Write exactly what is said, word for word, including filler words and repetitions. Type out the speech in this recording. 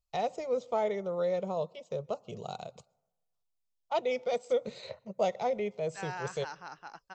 As he was fighting the Red Hulk, he said, Bucky lied. I need that. Su- like, I need that super.